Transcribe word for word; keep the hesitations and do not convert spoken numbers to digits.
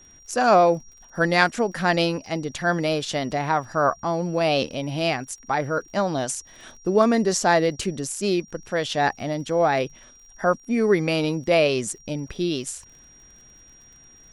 So, her natural cunning and determination to have her own way enhanced by her illness, the woman decided to deceive Patricia and enjoy her few remaining days in peace.